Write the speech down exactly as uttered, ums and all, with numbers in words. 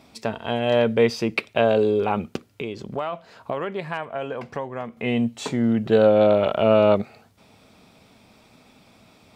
uh, basic uh, lamp as well. I already have a little program into the uh,